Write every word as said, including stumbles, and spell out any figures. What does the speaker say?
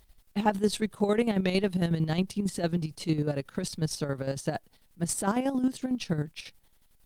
I have this recording I made of him in nineteen seventy-two at a Christmas service at Messiah Lutheran Church